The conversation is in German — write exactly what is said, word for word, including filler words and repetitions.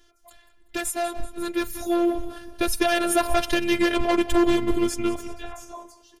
Deshalb sind wir froh, dass wir eine Sachverständige im Auditorium begrüßen dürfen.